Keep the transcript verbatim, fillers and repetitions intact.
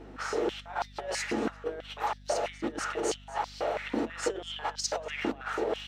Just color, space inside. Place it on a sculpting platform.